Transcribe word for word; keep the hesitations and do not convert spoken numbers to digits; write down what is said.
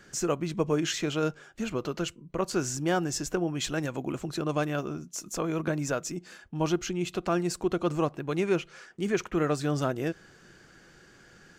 zrobić, bo boisz się, że wiesz, bo to też proces zmiany systemu myślenia, w ogóle funkcjonowania całej organizacji może przynieść totalnie skutek odwrotny, bo nie wiesz, nie wiesz, które rozwiązanie